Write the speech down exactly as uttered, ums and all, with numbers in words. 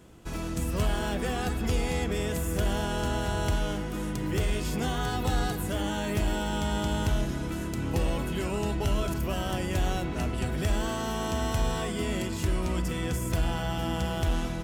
Славят небеса вечного Царя, Бог, любовь Твоя нам являет чудеса.